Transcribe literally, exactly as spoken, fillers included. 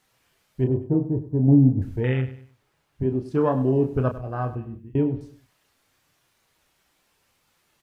pelo seu testemunho de fé, pelo seu amor pela palavra de Deus.